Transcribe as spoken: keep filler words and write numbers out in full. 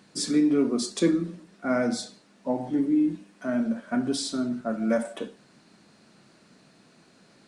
The cylinder was still as Ogilvy and Henderson had left it.